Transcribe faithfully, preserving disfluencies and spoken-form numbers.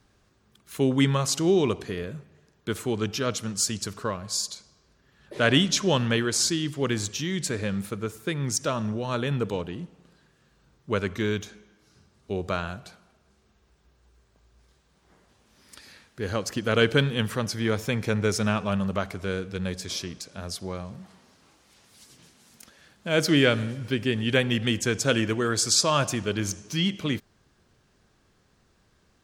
For we must all appear before the judgment seat of Christ, that each one may receive what is due to him for the things done while in the body, whether good or bad. Be a help to keep that open in front of you, I think, and there's an outline on the back of the, the notice sheet as well. Now, as we um, begin, you don't need me to tell you that we're a society that is deeply